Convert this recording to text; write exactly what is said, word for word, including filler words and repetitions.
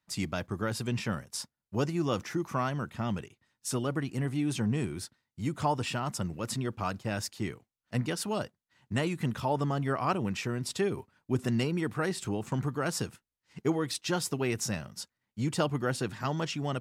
to you by Progressive Insurance. Whether you love true crime or comedy, celebrity interviews or news, you call the shots on what's in your podcast queue. And guess what? Now you can call them on your auto insurance too with the Name Your Price tool from Progressive. It works just the way it sounds. You tell Progressive how much you want to